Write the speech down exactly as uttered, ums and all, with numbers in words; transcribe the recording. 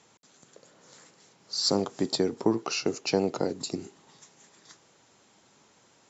санкт петербург шевченка один